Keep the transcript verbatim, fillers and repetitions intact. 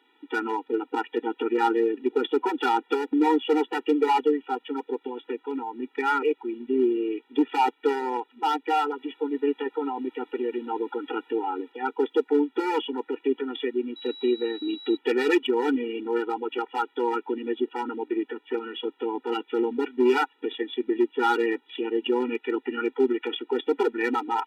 con la parte datoriale di questo contratto, non sono stato in grado di farci una proposta economica e quindi di fatto manca la disponibilità economica per il rinnovo contrattuale. E a questo punto sono partite una serie di iniziative in tutte le regioni. Noi avevamo già fatto alcuni mesi fa una mobilitazione sotto Palazzo Lombardia per sensibilizzare sia Regione che l'opinione pubblica su questo problema, ma